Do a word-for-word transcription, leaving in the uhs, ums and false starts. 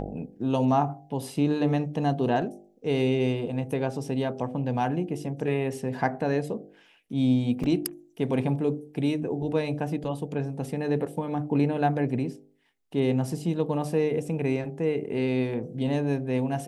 lo más posiblemente natural. Eh, en este caso sería Apart from the Marley, que siempre se jacta de eso, y Creed, que por ejemplo Creed ocupa en casi todas sus presentaciones de perfume masculino el ambergris, que no sé si lo conoce ese ingrediente, eh, viene desde una